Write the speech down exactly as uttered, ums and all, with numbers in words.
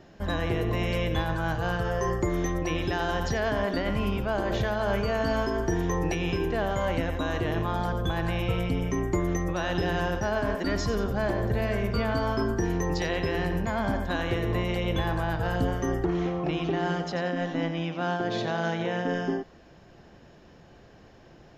हयते नमः नीलाचलनिवासाय नित्याय परमात्मने बलभद्रसुभद्रव्यां जगन्नाथायते नमः नीलाचलनिवासाय।